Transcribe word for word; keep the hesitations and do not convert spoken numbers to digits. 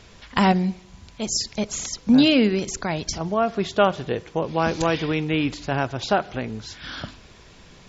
Um, it's it's new, it's great. And why have we started it? What, why why do we need to have a saplings?